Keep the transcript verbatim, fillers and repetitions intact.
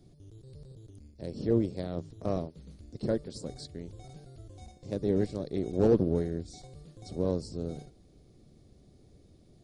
And here we have um, the character select screen. We had the original eight World Warriors, as well as the